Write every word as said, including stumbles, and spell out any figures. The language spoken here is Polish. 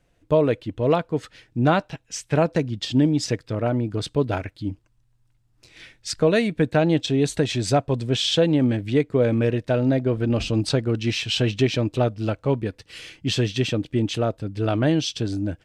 Polek i Polaków nad strategicznymi sektorami gospodarki. Z kolei pytanie, czy jesteś za podwyższeniem wieku emerytalnego wynoszącego dziś sześćdziesiąt lat dla kobiet i sześćdziesiąt pięć lat dla mężczyzn,